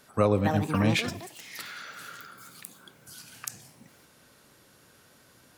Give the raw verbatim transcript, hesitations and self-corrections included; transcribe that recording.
relevant, relevant information. information.